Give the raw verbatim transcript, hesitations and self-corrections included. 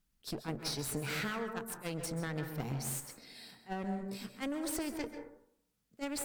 you anxious and how that's going to manifest. Um, and also that there are